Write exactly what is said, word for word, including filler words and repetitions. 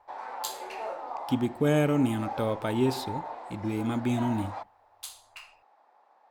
Kibikwero nino too pa Yecu i dwe mabino ni.